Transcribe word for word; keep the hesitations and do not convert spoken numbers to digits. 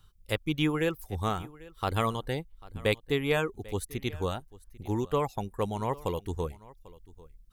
Epidural ফোঁহা সাধাৰণতে বেক্টেৰিয়াৰ উপস্থিতিত হোৱা গুৰুতৰ সংক্ৰমণৰ ফলতো হয়।